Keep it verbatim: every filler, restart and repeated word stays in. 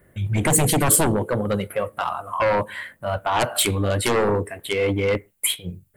每个星期都是我跟我的女朋友打，然后呃打久了就感觉也挺